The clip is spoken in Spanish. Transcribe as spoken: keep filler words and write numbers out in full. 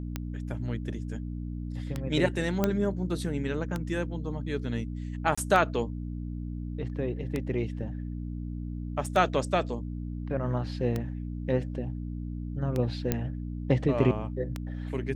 Estás muy triste. Estoy muy Mira, triste. tenemos la misma puntuación y mira la cantidad de puntos más que yo tenéis. Astato, Estoy, estoy triste. Astato, Astato. Pero no sé. Este. No lo sé. Estoy Ah, triste. porque